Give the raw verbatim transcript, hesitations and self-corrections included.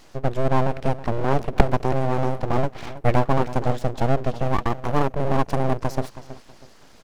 जुड़ आलम क्या कमाल की टिप बताने वाला हूँ। तो भाई वीडियो को लास्ट तक जरूर देखिएगा। आप अगर आपने मेरा चैनल अब तक सब्सक्राइब